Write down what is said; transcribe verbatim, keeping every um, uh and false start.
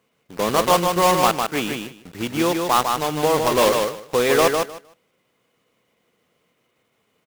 গণতন্ত্ৰৰ মাতৃ ভিডিঅ' পাঁচ নম্বৰ হলৰ হৈৰত